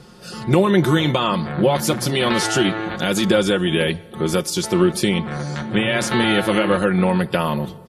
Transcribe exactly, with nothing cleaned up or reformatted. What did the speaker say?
Norman Greenbaum walks up to me on the street, as he does every day, because that's just the routine, and he asked me if I've ever heard of Norm Macdonald.